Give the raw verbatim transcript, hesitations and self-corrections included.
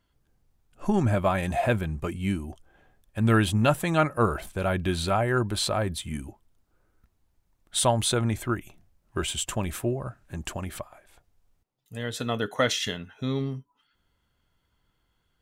Whom have I in heaven but you? And there is nothing on earth that I desire besides you. Psalm seventy-three, verses twenty-four and twenty-five. There's another question. Whom